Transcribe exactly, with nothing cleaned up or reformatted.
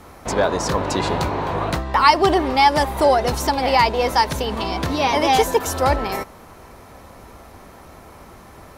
about this competition. I would have never thought of some of the ideas I've seen here. Yeah, and it's just extraordinary.